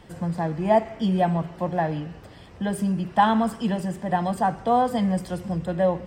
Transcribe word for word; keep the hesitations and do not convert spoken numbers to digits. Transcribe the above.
responsabilidad y de amor por la vida. Los invitamos y los esperamos a todos en nuestros puntos de